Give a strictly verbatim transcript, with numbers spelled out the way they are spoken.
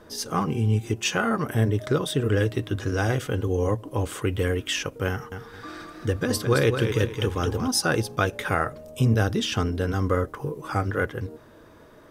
Its own unique charm and is closely related to the life and work of Frédéric Chopin. The best, the best way, way to get to, to Valdemosa is by car. In addition, the number two hundred